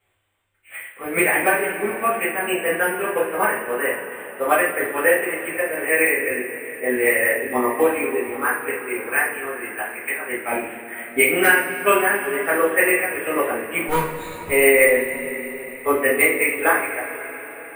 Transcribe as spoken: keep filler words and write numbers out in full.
Pues mira, hay varios grupos que están intentando pues, tomar el poder. Tomar el poder significa tener el, el, el, el monopolio de diamantes, de uranio, de las riquezas del país. Y en una zona donde están los Sélecas, que son los antiguos eh, contendentes islámicos,